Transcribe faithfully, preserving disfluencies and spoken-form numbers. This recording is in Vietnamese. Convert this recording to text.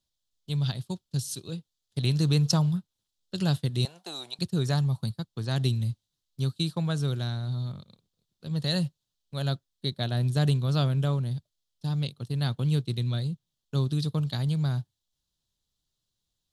Nhưng mà hạnh phúc thật sự ấy, phải đến từ bên trong á, tức là phải đến từ những cái thời gian mà khoảnh khắc của gia đình này. Nhiều khi không bao giờ là tại mới thế này, gọi là kể cả là gia đình có giàu đến đâu này, cha mẹ có thế nào có nhiều tiền đến mấy, đầu tư cho con cái nhưng mà